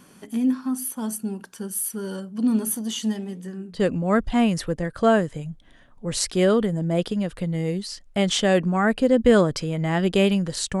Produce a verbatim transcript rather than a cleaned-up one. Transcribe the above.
En hassas noktası. Bunu nasıl düşünemedim? Took more pains with their clothing, were skilled in the making of canoes, and showed marked ability in navigating the storm